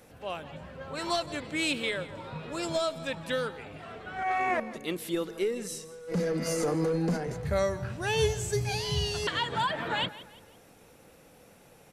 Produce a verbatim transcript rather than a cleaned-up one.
Fun. We love to be here. We love the Derby. The infield is summer night. Crazy. I love French.